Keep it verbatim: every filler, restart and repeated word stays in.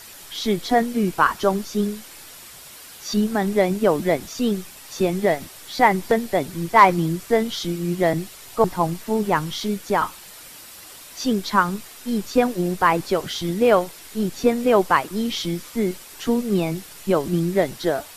世称律法中心。其门人有忍信、贤忍、善尊等一代名僧十余人，共同敷扬施教。庆长一千五百九十六、一千六百一十四初年，有名忍者，